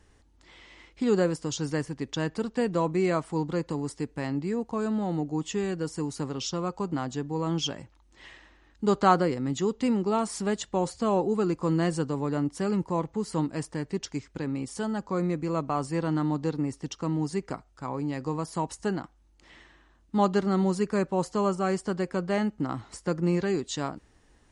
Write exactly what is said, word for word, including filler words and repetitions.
hiljadu devetsto šezdeset četvrte. dobija Fulbrightovu stipendiju kojom mu omogućuje da se usavršava kod Nađe Boulanger. Do tada je, međutim, Glas već postao uveliko nezadovoljan celim korpusom estetičkih premisa na kojim je bila bazirana modernistička muzika, kao i njegova sopstvena. Moderna muzika je postala zaista dekadentna, stagnirajuća,